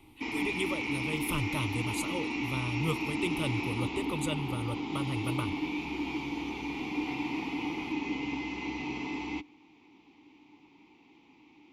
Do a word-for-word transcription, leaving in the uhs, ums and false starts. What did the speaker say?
Quy định như vậy là gây phản cảm về mặt xã hội và ngược với tinh thần của luật tiếp công dân và luật ban hành văn bản.